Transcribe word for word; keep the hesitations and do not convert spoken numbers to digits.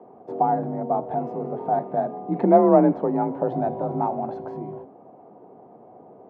inspires me about Pencil is the fact that you can never run into a young person that does not want to succeed.